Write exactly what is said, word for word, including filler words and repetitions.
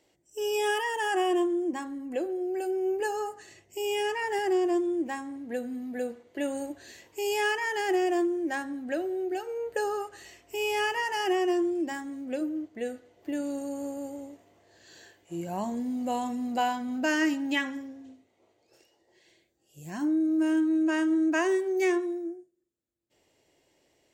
Yum bum bum bang yum, yum bum bum bang yum.